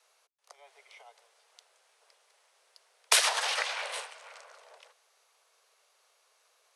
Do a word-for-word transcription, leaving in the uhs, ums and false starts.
I gotta take a shot, guys.